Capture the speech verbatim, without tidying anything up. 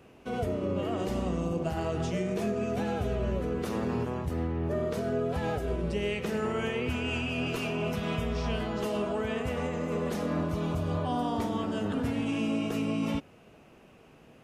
About you, decorations of red on the green.